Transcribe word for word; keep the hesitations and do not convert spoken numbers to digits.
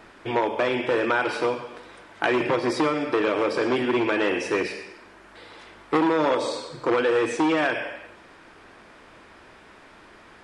veinte de marzo, a disposición de los doce mil brinkmanenses. Hemos, como les decía,